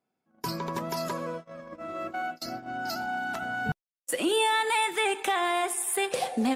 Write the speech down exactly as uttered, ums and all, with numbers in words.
सैया ने देखा ऐसे मैं